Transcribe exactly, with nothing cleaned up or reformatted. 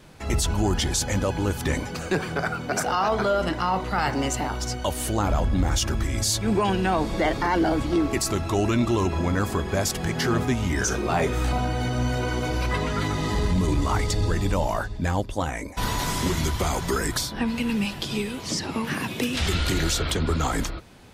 It's gorgeous and uplifting. It's all love and all pride in this house. A flat-out masterpiece. You gonna know that I love you. It's the Golden Globe winner for Best Picture of the Year. It's a life. Moonlight, rated R, now playing. When the bow breaks. I'm gonna make you so happy. In theaters September ninth.